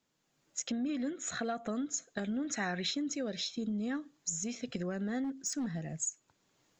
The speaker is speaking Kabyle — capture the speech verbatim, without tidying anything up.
Ttkemmilent ssexlaḍent, rnu ttɛerrikent tiwerkt-nni zzit akked waman s umehraz.